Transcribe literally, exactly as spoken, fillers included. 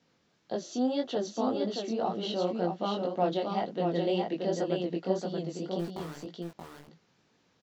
A senior Transport Ministry official confirmed the project had been delayed because of a difficulty in seeking fund.